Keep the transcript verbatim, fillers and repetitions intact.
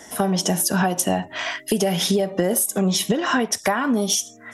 Ich freue mich, dass du heute wieder hier bist und ich will heute gar nicht